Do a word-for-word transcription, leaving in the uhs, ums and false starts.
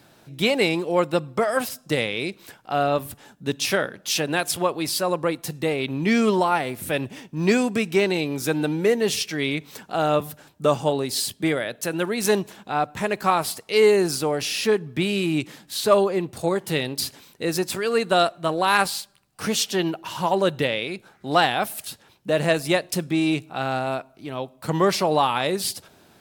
beginning or the birthday of the church. And that's what we celebrate today, new life and new beginnings and the ministry of the Holy Spirit. And the reason uh, Pentecost is or should be so important is it's really the, the last Christian holiday left that has yet to be, uh, you know, commercialized